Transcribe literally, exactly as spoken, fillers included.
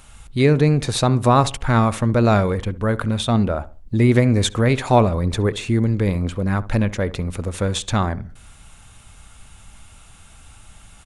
Yielding to some vast power from below, it had broken asunder, leaving this great hollow into which human beings were now penetrating for the first time.